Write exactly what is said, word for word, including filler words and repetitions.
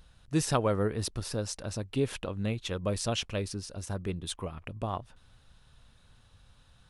This, however, is possessed as a gift of nature by such places as have been described above.